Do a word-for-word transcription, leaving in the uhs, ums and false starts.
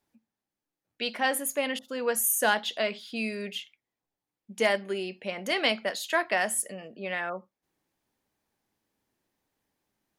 because the Spanish flu was such a huge, deadly pandemic that struck us, and, you know,